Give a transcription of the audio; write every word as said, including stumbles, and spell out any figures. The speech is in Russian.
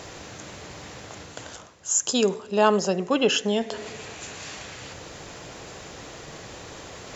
скилл лямзать будешь нет